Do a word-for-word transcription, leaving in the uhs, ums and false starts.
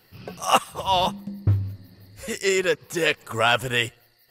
Oh, eat a dick, Gravity.